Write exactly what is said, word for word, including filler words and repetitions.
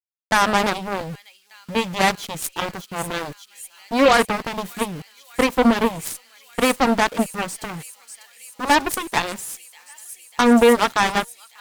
Tama na iyon. Bigyan, she's out of your mind. You are totally free. Free from Maurice. Free from that imposter. Wala ba sa itaas? Ang buong akala